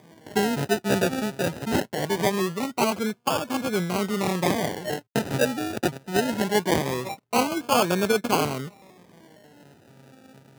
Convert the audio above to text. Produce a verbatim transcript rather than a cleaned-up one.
method is only one thousand five hundred ninety-nine dollars. Extended to three hundred dollars, only for a limited time.